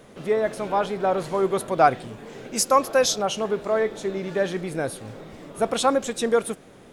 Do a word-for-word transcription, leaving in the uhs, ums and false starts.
wie, jak są ważni dla rozwoju gospodarki. I stąd też nasz nowy projekt, czyli Liderzy Biznesu. Zapraszamy przedsiębiorców